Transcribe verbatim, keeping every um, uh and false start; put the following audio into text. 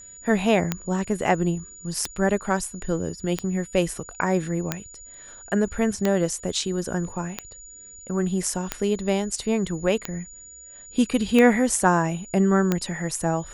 Her hair, black as ebony, was spread across the pillows, making her face look ivory white, and the prince noticed that she was unquiet, and when he softly advanced, fearing to wake her, he could hear her sigh and murmur to herself,